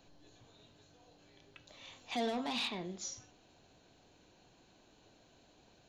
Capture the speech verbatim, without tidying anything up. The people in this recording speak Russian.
Hello my hands.